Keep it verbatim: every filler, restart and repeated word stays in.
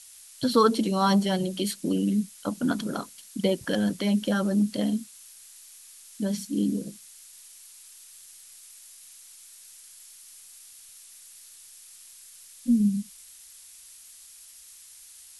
तो सोच रही हूँ आज जाने की स्कूल में, अपना थोड़ा देख कर आते हैं क्या बनता है। बस यही है। हम्म।